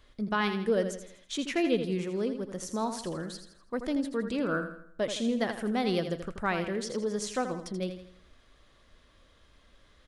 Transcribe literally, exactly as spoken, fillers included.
In buying goods, she traded usually with the small stores, where things were dearer, but she knew that for many of the proprietors it was a struggle to make